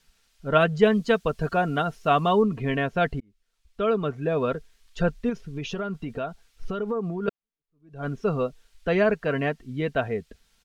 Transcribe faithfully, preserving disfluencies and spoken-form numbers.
राज्यांच्या पथकांना सामावून घेण्यासाठी तळमजल्यावर छत्तीस विश्रांतिका सर्व मूलभूत सुविधांसह तयार करण्यात येत आहेत.